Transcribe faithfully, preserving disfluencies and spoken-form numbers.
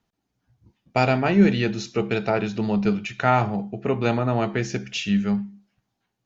Para a maioria dos proprietários do modelo de carro, o problema não é perceptível.